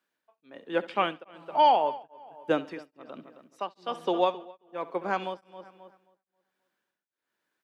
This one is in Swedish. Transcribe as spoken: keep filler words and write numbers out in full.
mig. Jag klarar inte av den tystnaden. Sasha sov, jag kom hem och